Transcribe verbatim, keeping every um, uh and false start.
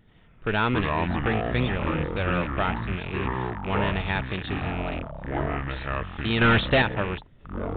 predominantly spring fingerlings that are approximately one and a half inches in length. D N R staff are